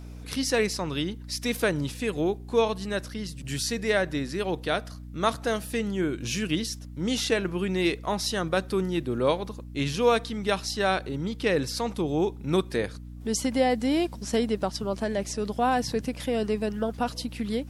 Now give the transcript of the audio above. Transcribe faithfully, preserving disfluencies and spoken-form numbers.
Chris Alessandri, Stéphanie Ferraud, coordinatrice du C D A D zéro quatre, Martin Feigneux, juriste, Michel Brunet, ancien bâtonnier de l'ordre, et Joachim Garcia et Michael Santoro, notaires. Le C D A D, Conseil départemental d'accès au droit, a souhaité créer un événement particulier